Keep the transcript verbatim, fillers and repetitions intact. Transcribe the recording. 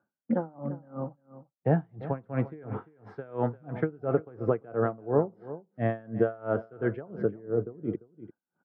No, no. Yeah, in twenty twenty-two. So I'm sure there's other places like that around the world, and uh, so they're jealous of your ability to